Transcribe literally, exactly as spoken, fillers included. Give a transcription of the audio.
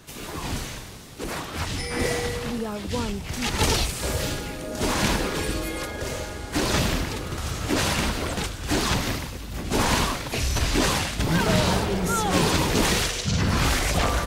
We are one people.